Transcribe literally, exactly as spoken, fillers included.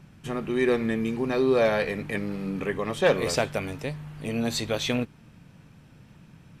Ya no tuvieron ninguna duda en, en reconocerlo. Exactamente, en una situación